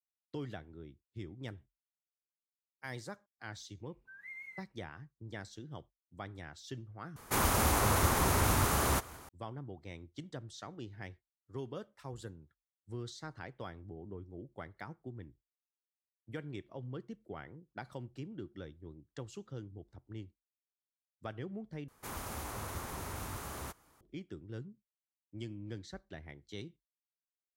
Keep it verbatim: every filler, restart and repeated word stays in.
Tôi là người hiểu nhanh. Isaac Asimov, tác giả, nhà sử học và nhà sinh hóa học. Vào năm một nghìn chín trăm sáu mươi hai, Robert Townsend vừa sa thải toàn bộ đội ngũ quảng cáo của mình. Doanh nghiệp ông mới tiếp quản đã không kiếm được lợi nhuận trong suốt hơn một thập niên. Và nếu muốn thay đổi ý tưởng lớn, nhưng ngân sách lại hạn chế,